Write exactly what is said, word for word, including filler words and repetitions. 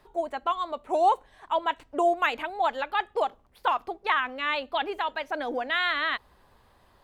กูจะต้องเอามาพิสูจน์เอามาดูใหม่ทั้งหมดแล้วก็ตรวจสอบทุกอย่างไงก่อนที่จะเอาไปเสนอหัวหน้า